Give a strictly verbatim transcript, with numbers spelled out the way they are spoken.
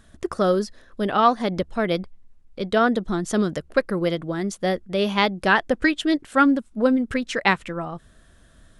At the close, when all had departed, it dawned upon some of the quicker-witted ones that they had got the preachment from the women preacher after all.